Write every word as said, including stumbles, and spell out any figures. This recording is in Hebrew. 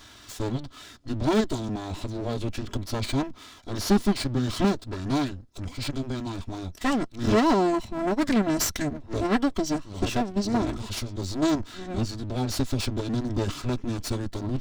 פורד, דיברה איתה עם החבורה הזאת שהתקבצה שם, על ספר שבהחלט, בעיניי, אני חושב שגם בעינייך, מה היה? כן, לא, אנחנו לא רגילים להסכים, זה רגע כזה, חשוב בזמן. זה רגע חשוב בזמן, אז היא דיברה על ספר שבעינינו בהחלט מייצר התעלות